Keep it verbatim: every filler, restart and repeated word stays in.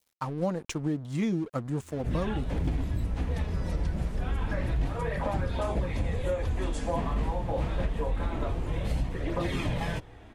I wanted to rid you of your foreboding.